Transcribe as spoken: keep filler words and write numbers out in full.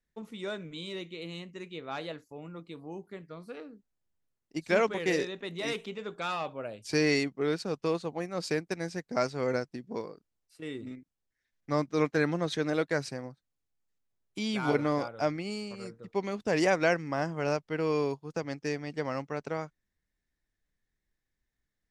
confió en mí, de que entre, que vaya al fondo, que busque, entonces, Y claro, súper, eh, porque dependía y- de quién te tocaba por ahí. sí, por eso todos somos inocentes en ese caso, ¿verdad? Tipo, Sí, mm, no, no tenemos noción de lo que hacemos. Y claro, bueno, a claro, mí, correcto. tipo, me gustaría hablar más, ¿verdad? Pero justamente me llamaron para trabajar.